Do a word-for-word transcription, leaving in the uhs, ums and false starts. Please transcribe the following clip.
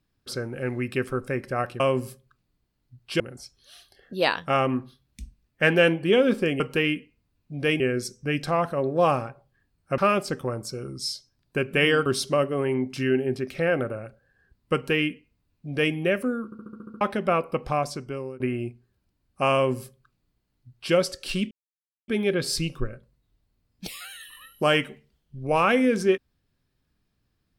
and, and we give her fake documents of judgments. Yeah. Um, and then the other thing that they they is they talk a lot of consequences that they are for smuggling June into Canada, but they they never talk about the possibility of just keeping it a secret. Like, why is it